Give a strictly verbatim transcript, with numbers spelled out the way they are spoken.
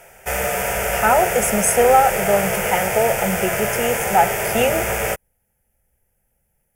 How is Mozilla going to handle ambiguities like Q?